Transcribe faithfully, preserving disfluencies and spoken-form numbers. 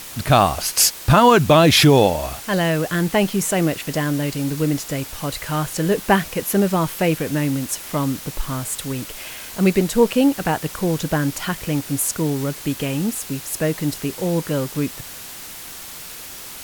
Podcasts, powered by Shaw. Hello, and thank you so much for downloading the Women Today podcast, a look back at some of our favourite moments from the past week. And we've been talking about the call to ban tackling from school rugby games. We've spoken to the all-girl group